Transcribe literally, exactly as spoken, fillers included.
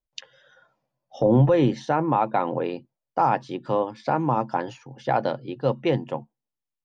红背山麻杆为大戟科山麻杆属下的一个变种。